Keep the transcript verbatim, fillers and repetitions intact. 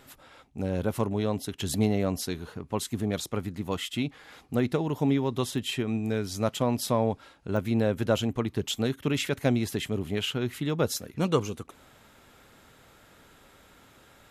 reformujących czy zmieniających polski wymiar sprawiedliwości. No i to uruchomiło dosyć znaczącą lawinę wydarzeń politycznych, której świadkami jesteśmy również w chwili obecnej. No dobrze, to